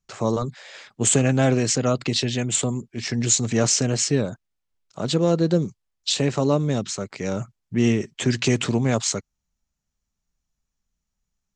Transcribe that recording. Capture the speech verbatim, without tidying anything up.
falan. Bu sene neredeyse rahat geçireceğimiz son üçüncü sınıf yaz senesi ya. Acaba dedim şey falan mı yapsak ya? Bir Türkiye turu mu yapsak?